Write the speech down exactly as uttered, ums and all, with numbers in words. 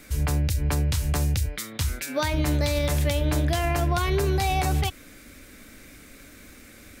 One little finger, one little finger.